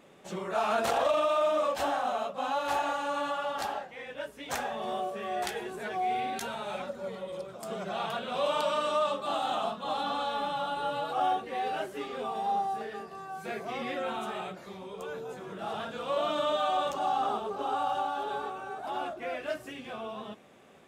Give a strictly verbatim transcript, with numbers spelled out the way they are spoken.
छुड़ा लो बाबा के रस्सियों से सगीना को, छुड़ा लो बाबा के रस्सियों से सगीना को, छुड़ा लो बाबा के रस्सियों